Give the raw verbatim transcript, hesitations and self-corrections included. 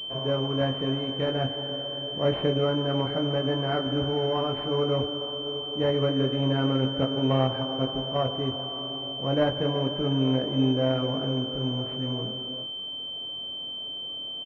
وحده لا شريك له، وأشهد أن محمدا عبده ورسوله. يا أيها الذين آمنوا اتقوا الله حق تقاته ولا تموتن إلا وأنتم مسلمون.